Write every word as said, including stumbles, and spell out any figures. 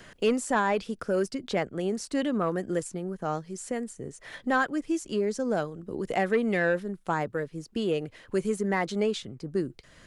Inside, he closed it gently and stood a moment listening with all his senses, not with his ears alone, but with every nerve and fiber of his being, with his imagination to boot.